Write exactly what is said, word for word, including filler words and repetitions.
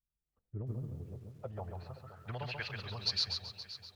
Le lendemain, habillé en médecin, demandant si personne n'a besoin de ses soins.